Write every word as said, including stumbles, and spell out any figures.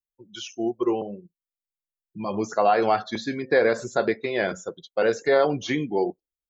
descubro um, uma música lá e um artista e me interessa em saber quem é, sabe? Parece que é um jingle